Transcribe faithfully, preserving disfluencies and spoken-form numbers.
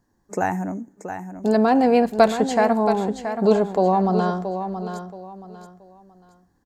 бутлегером. Для мене він в першу чергу дуже поломана